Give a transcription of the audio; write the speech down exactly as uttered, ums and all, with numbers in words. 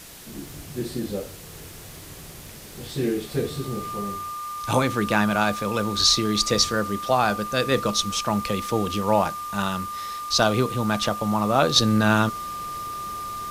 This is a, a serious test, isn't it, for him? Oh, every game at A F L level is a serious test for every player, but they, they've got some strong key forwards, you're right. Um, so he'll, he'll match up on one of those, and um,